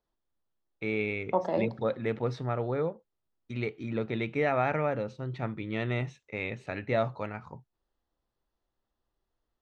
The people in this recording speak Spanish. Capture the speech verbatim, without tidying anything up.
Eh, Ok. le, po- le podés sumar huevo y, le, y lo que le queda bárbaro son champiñones eh, salteados con ajo.